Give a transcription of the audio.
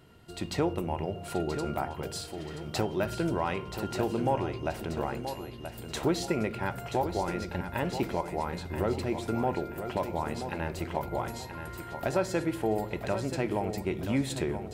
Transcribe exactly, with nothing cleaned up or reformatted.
To tilt the model forwards and backwards. Tilt left and right to tilt the model left and right. Twisting the cap clockwise and anti-clockwise rotates the model clockwise and anti-clockwise. As I said before, it doesn't take long to get used to,